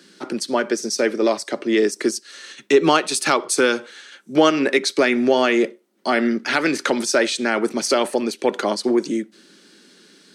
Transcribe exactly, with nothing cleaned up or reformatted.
happened to my business over the last couple of years, because it might just help to, one, explain why I'm having this conversation now with myself on this podcast or with you.